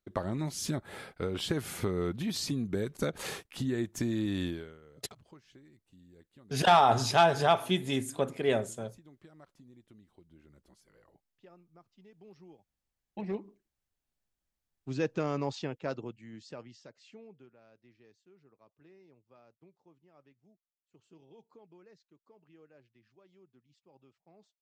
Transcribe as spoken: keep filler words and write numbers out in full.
par un ancien euh, chef euh, du Sinbet qui a été euh, approché, qui, à qui on a... Já, já, já fiz isso quando criança. Merci, donc Pierre Martinet est au micro de Jonathan Severo. Pierre Martinet, bonjour. Bonjour. Vous êtes un ancien cadre du service action de la D G S E, je le rappelais, et on va donc revenir avec vous sur ce rocambolesque cambriolage des joyaux de l'histoire de France